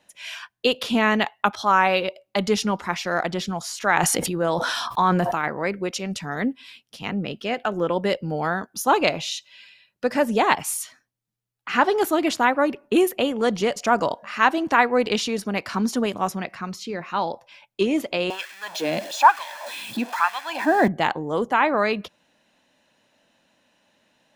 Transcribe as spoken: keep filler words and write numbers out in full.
it can apply additional pressure, additional stress, if you will, on the thyroid, which in turn can make it a little bit more sluggish. Because yes, having a sluggish thyroid is a legit struggle. Having thyroid issues when it comes to weight loss, when it comes to your health, is a legit struggle. You probably heard that low thyroid